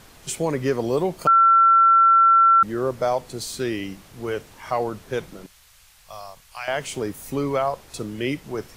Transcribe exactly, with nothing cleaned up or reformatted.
Just want to give a little context you're about to see with Howard Pittman. Uh, I actually flew out to meet with